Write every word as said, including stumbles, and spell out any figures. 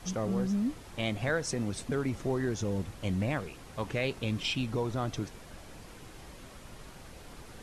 Star Wars. Mm-hmm. And Harrison was thirty-four years old and married, okay? And she goes on to